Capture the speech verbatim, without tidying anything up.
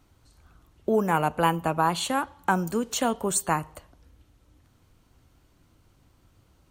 Una a la planta baixa amb dutxa al costat.